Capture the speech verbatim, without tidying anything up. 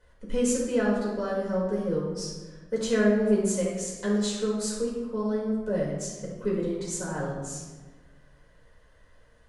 The peace of the afterglow held the hills, the chirring of insects and the shrill sweet calling of birds had quivered into silence.